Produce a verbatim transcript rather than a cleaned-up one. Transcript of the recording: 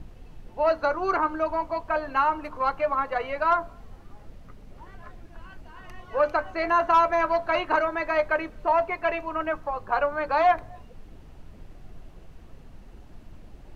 वो जरूर हम लोगों को कल नाम लिखवा के वहां जाइएगा। वो सक्सेना साहब हैं, वो कई घरों में गए, करीब सौ के करीब उन्होंने घरों में गए